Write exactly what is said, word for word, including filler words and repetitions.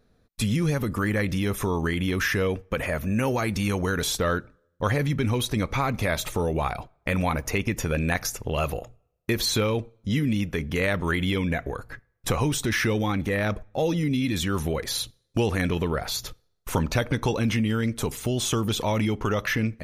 Do you have a great idea for a radio show but have no idea where to start? Or have you been hosting a podcast for a while and want to take it to the next level? If so, you need the Gab Radio Network. To host a show on Gab, all you need is your voice. We'll handle the rest. From technical engineering to full-service audio production